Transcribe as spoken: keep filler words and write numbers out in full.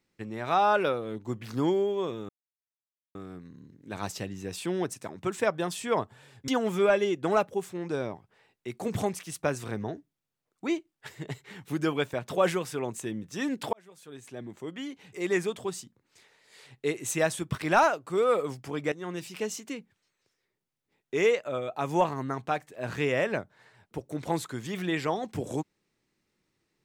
général, euh, Gobineau, euh, euh, la racialisation, et cetera. On peut le faire, bien sûr. Mais si on veut aller dans la profondeur et comprendre ce qui se passe vraiment, oui, vous devrez faire trois jours sur l'antisémitisme, trois jours sur l'islamophobie et les autres aussi. Et c'est à ce prix-là que vous pourrez gagner en efficacité et euh, avoir un impact réel pour comprendre ce que vivent les gens, pour